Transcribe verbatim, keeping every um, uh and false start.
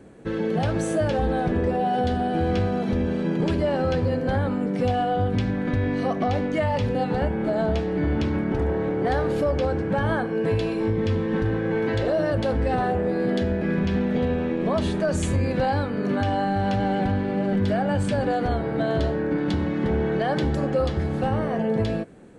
Nem szerelem kell, ugye, hogy nem kell. Ha adják, ne vedd el, nem fogod bánni. Jöhet akármi, most a szívemmel, tele szerelemmel, nem tudok várni.